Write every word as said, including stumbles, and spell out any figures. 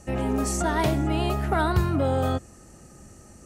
Inside me crumble.